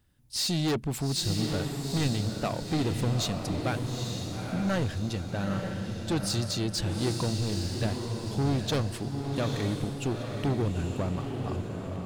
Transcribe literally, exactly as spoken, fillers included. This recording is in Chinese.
企业不敷成本，面临倒闭的风险怎么办？那也很简单啊，就集结产业工会民代，呼吁政府要给予补助，渡过难关嘛。好。